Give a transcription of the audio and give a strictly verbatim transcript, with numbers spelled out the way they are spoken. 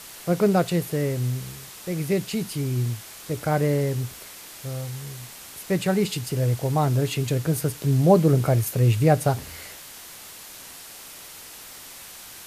făcând aceste exerciții pe care uh, specialiștii ți le recomandă și încercând să schimbi modul în care îți trăiești viața,